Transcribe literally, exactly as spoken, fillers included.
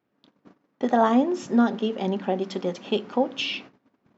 did the Lions not give any credit to their head coach